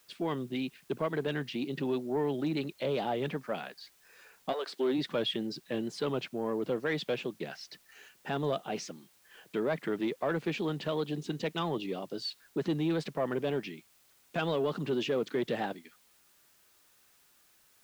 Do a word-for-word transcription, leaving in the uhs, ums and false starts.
transform the Department of Energy into a world-leading A I enterprise? I'll explore these questions and so much more with our very special guest, Pamela Isom, Director of the Artificial Intelligence and Technology Office within the U S Department of Energy. Pamela, welcome to the show. It's great to have you.